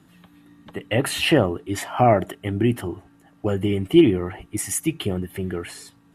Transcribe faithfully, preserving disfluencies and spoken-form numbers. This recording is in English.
The egg shell is hard and brittle, while the interior is sticky on the fingers.